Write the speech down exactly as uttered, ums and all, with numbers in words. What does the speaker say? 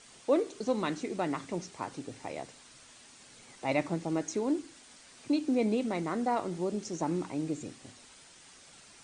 und so manche Übernachtungsparty gefeiert. Bei der Konfirmation knieten wir nebeneinander und wurden zusammen eingesegnet.